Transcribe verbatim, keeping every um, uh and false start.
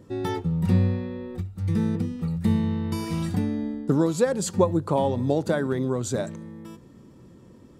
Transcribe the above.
The rosette is what we call a multi-ring rosette.